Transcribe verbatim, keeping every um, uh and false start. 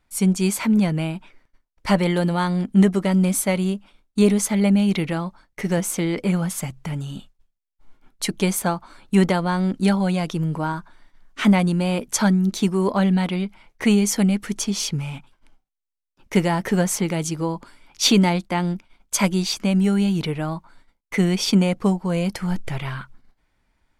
쓴 지 삼 년에 바벨론 왕 느부갓네살이 예루살렘에 이르러 그것을 에워쌌더니 주께서 유다 왕 여호야김과 하나님의 전 기구 얼마를 그의 손에 붙이심에 그가 그것을 가지고 시날 땅 자기 신의 묘에 이르러 그 신의 보고에 두었더라.